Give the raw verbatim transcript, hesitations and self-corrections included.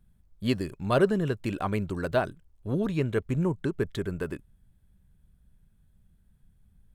இது மருத நிலத்தில் அமைந்துள்ளதால் ஊர் என்ற பின்னொட்டு பெற்றிருந்தது.